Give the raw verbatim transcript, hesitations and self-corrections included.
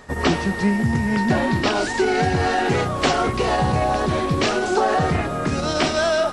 Could you be the most beautiful girl in the world?